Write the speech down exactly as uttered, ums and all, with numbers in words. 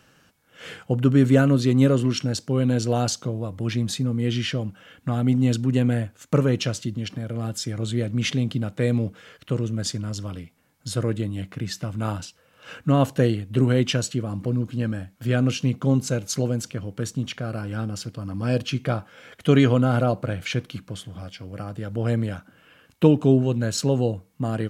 Obdobie Vianoc je nerozlučné spojené s láskou a Božím synom Ježišom. No a my dnes budeme v prvej časti dnešnej relácie rozvíjať myšlienky na tému, ktorú sme si nazvali Zrodenie Krista v nás. No a v tej druhej časti vám ponúkneme vianočný koncert slovenského pesničkára Jána Svetlana Majerčíka, ktorý ho nahral pre všetkých poslucháčov Rádia Bohemia. Toľko úvodné slovo. Mário